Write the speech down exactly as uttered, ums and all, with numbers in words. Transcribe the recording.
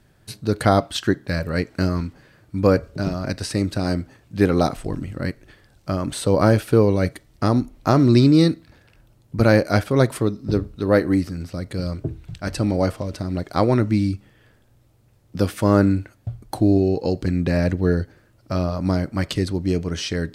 the cop, strict dad, right? Um, but uh, at the same time, did a lot for me, right? Um, so I feel like I'm I'm lenient, but I, I feel like for the the right reasons. Like um, I tell my wife all the time, like I want to be the fun, cool, open dad where uh, my my kids will be able to share